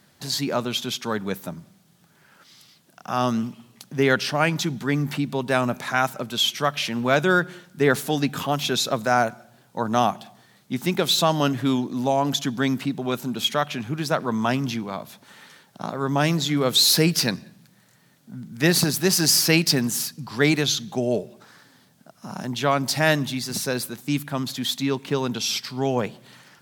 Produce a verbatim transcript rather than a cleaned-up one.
to see others destroyed with them. Um, they are trying to bring people down a path of destruction, whether they are fully conscious of that or not. You think of someone who longs to bring people with them destruction. Who does that remind you of? Uh, it reminds you of Satan. This is, this is Satan's greatest goal. Uh, in John ten, Jesus says the thief comes to steal, kill, and destroy.